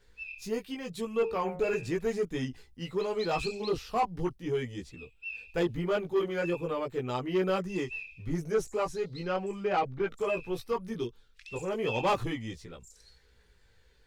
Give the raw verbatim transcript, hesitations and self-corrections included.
Check ইনের জন্য কাউন্টারে যেতে যেতেই ইকোনমি আসনগুলো সব ভর্তি হয়ে গিয়েছিল, তাই বিমান কর্মীরা যখন আমাকে নামিয়ে না দিয়ে বিজনেস ক্লাসে বিনামূল্যে আপগ্রেড করার প্রস্তাব দিল, তখন আমি অবাক হয়ে গিয়েছিলাম।